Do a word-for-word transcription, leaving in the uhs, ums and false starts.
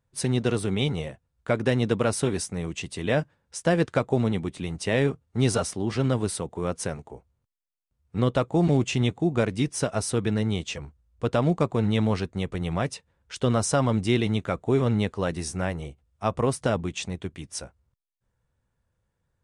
недоразумение, когда недобросовестные учителя ставят какому-нибудь лентяю незаслуженно высокую оценку. Но такому ученику гордиться особенно нечем, потому как он не может не понимать, что на самом деле никакой он не кладезь знаний, а просто обычный тупица.